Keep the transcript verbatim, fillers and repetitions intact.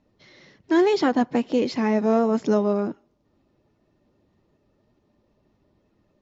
Knowledge of the package, however, was lower.